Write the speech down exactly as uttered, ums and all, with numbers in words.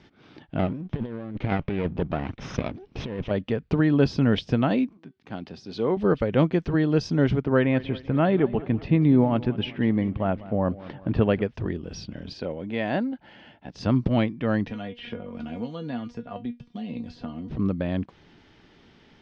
um, for their own copy of the box set. So if I get three listeners tonight, the contest is over. If I don't get three listeners with the right answers tonight, it will continue onto the streaming platform until I get three listeners. So again, at some point during tonight's show, and I will announce it, I'll be playing a song from the band